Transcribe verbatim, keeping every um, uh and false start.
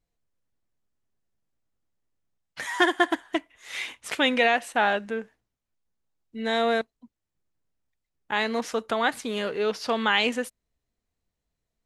Isso foi engraçado. Não, eu, ah, eu não sou tão assim. Eu, eu sou mais assim.